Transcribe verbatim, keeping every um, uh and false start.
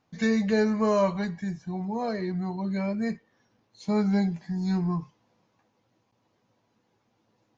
s'était également arrêté sur moi et me regardait sans un clignement.